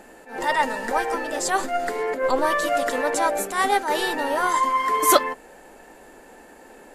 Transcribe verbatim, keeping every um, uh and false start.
ただの思い込みでしょ。思い切って気持ちを伝えればいいのよ。そ